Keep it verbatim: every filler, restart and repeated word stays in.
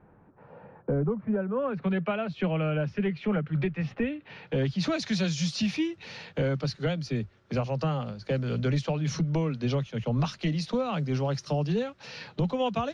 Euh, donc finalement, est-ce qu'on n'est pas là sur la, la sélection la plus détestée euh, qui soit? Est-ce que ça se justifie euh, parce que quand même, c'est les Argentins, c'est quand même de l'histoire du football, des gens qui, qui ont marqué l'histoire avec des joueurs extraordinaires. Donc on va en parler.